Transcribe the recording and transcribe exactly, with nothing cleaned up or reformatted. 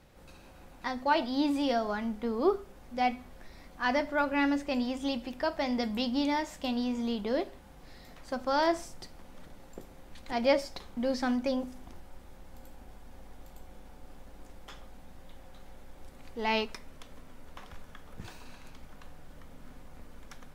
a quite easier one too, that other programmers can easily pick up and the beginners can easily do it. So first I just do something like